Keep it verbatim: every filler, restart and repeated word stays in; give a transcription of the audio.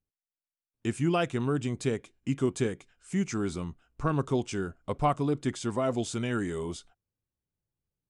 If you like emerging tech, ecotech, futurism, permaculture, apocalyptic survival scenarios,